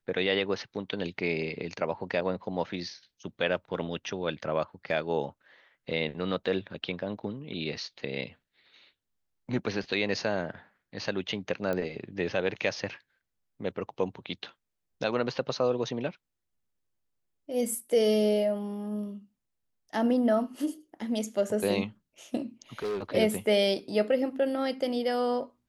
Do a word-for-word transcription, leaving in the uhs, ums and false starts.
pero ya llegó ese punto en el que el trabajo que hago en home office supera por mucho el trabajo que hago en un hotel aquí en Cancún y este, y pues estoy en esa, esa lucha interna de, de saber qué hacer. Me preocupa un poquito. ¿Alguna vez te ha pasado algo similar? Este, mm, a mí no, a mi esposo Ok, sí. ok, ok, ok. Este, yo por ejemplo no he tenido